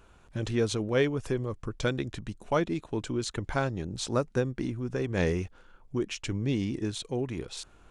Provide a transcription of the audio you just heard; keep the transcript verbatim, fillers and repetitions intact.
and he has a way with him of pretending to be quite equal to his companions, let them be who they may, which to me is odious.